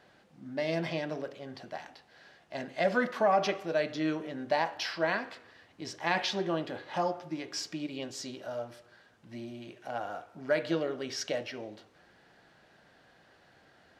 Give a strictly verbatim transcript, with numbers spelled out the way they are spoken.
manhandle it into that. And every project that I do in that track is actually going to help the expediency of the uh, regularly scheduled